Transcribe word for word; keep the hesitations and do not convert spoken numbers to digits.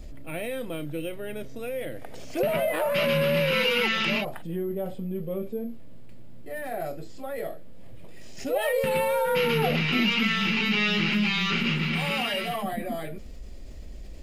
I am. I'm delivering a Slayer. Slayer! Oh, did you hear we got some new boats in? Yeah, the Slayer. Slayer! Alright, alright, alright.